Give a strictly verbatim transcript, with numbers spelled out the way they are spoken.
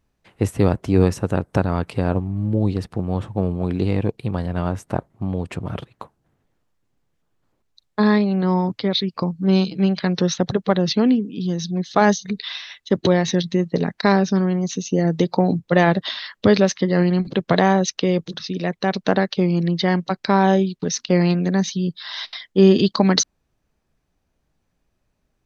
Este batido de esta tártara va a quedar muy espumoso, como muy ligero y mañana va a estar mucho más rico. Ay, no, qué rico. Me, me encantó esta preparación y, y es muy fácil. Se puede hacer desde la casa, no hay necesidad de comprar pues las que ya vienen preparadas, que de por sí la tártara que viene ya empacada y pues que venden así eh, y comercial